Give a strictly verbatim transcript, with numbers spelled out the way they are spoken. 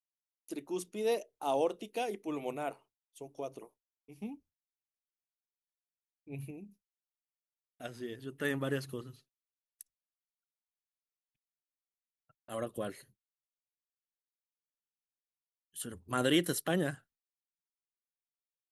Tricúspide, aórtica y pulmonar. Son cuatro. Ujú, ujú. Así es, yo también varias cosas. ¿Ahora cuál? Sur- Madrid, España.